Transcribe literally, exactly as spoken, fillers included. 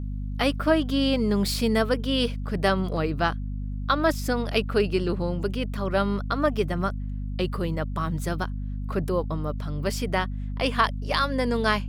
ꯑꯩꯈꯣꯏꯒꯤ ꯅꯨꯡꯁꯤꯅꯕꯒꯤ ꯈꯨꯗꯝ ꯑꯣꯏꯕ ꯑꯃꯁꯨꯡ ꯑꯩꯈꯣꯏꯒꯤ ꯂꯨꯍꯣꯡꯕꯒꯤ ꯊꯧꯔꯝ ꯑꯃꯒꯤꯗꯃꯛ ꯑꯩꯈꯣꯏꯅ ꯄꯥꯝꯖꯕ ꯈꯨꯗꯣꯞ ꯑꯃ ꯐꯪꯕꯁꯤꯗ ꯑꯩꯍꯥꯛ ꯌꯥꯝꯅ ꯅꯨꯡꯉꯥꯏ ꯫